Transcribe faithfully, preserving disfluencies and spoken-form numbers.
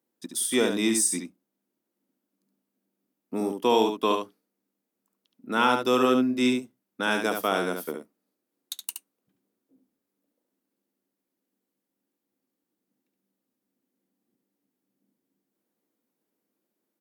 suya na-esi n'ụtọ ụtọ na-adọrọ ndị na-agafe agafe.